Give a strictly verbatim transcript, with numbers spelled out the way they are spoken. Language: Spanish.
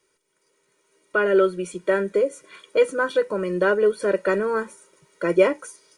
Para los visitantes, es más recomendable usar canoas, kayaks